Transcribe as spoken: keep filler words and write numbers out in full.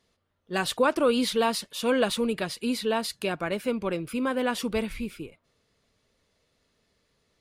Las cuatro islas son las únicas islas que aparecen por encima de la superficie.